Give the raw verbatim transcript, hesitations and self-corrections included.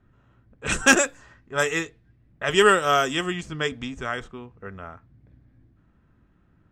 Like, it, have you ever uh, you ever used to make beats in high school or nah?